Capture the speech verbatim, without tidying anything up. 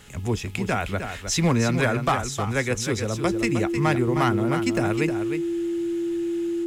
a voce e chitarra, chitarra Simone D'Andrea al basso, Andrea Graziosi alla batteria, Mario Romano alla chitarra